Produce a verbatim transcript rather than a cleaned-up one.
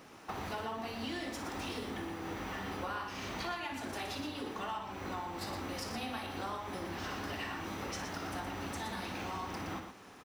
เราลองไปยื่นสมัครที่อื่นดูหรือว่าถ้าเรายังสนใจที่นี่อยู่ก็ลองลองส่งเรซูเม่ใหม่อีกรอบนึงนะคะเผื่อทางบริษัทเขาจะพิจารณาอีกรอบ